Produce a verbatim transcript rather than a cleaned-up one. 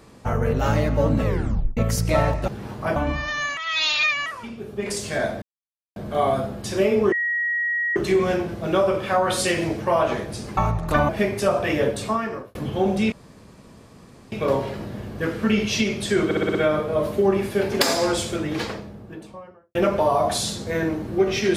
A reliable new Mixcat. I'm Pete with Mixcat. Uh, today we're doing another power-saving project. I picked up a, a timer from Home Depot. They're pretty cheap too, about uh, forty, fifty dollars for the, the timer in a box. And what you